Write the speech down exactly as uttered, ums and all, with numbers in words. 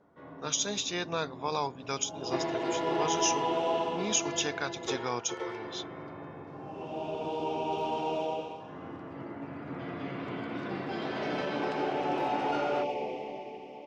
Na szczęście jednak wolał widocznie zostać przy towarzyszu, niż uciekać, gdzie go oczy poniosły.